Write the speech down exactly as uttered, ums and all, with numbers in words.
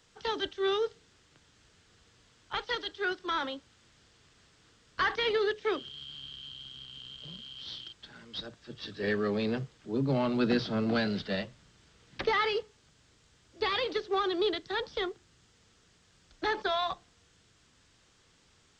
I'll tell the truth. I'll tell the truth, Mommy. I'll tell you the truth. Time's up for today, Rowena. We'll go on with this on Wednesday. Daddy, Daddy just wanted me to touch him. That's all.